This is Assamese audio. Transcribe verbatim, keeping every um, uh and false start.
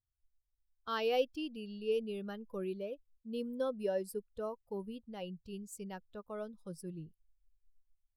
আই আই টি দিল্লীয়ে নিৰ্মাণ কৰিলে নিম্ন ব্যয়যুক্ত ক'ভিড নাইণ্টিন চিনাক্তকৰণ সঁজুলি